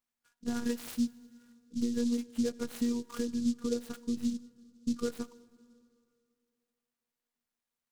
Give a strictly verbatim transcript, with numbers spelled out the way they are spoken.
Dans le récit, il est le mec qui a passé auprès de Nicolas Sarkozy. Nicolas Sarkozy.